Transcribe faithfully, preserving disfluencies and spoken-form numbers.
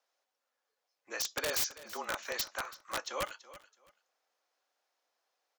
Després d'una festa major,